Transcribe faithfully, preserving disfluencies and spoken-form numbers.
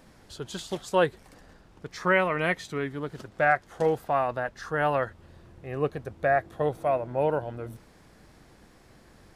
So it just looks like the trailer next to it. If you look at the back profile of that trailer and you look at the back profile of the motorhome, they're